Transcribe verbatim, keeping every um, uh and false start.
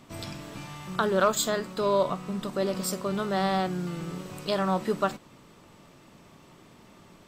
Allora ho scelto appunto quelle che secondo me mh, erano più particolari.